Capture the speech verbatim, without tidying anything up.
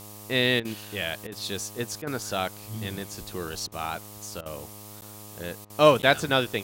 And yeah, it's just it's gonna suck, and it's a tourist spot. So, it, oh, that's yeah. another thing.